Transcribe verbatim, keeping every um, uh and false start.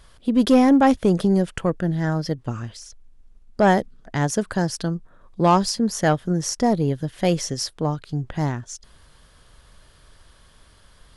He began by thinking of Torpenhow's advice, but, as of custom, lost himself in the study of the faces flocking past.